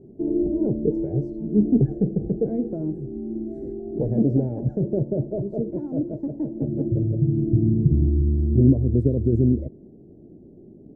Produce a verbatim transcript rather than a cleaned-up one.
Oh, that's fast. Very fast. What happens now? You should come. Nu mag ik mezelf dus een